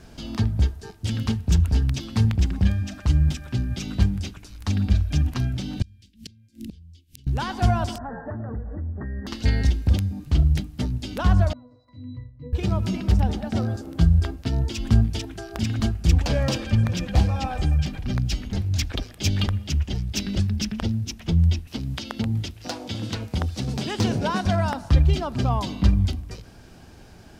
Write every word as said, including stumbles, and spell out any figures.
Lazarus has just arisen. Lazarus, King of Kings, has just arisen. Where is the boss? This is Lazarus, the King of Songs.